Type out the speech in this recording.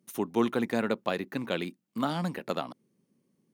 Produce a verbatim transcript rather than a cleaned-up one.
Football കളിക്കാരുടെ പരുക്കൻ കളി നാണം കെട്ടതാണ്.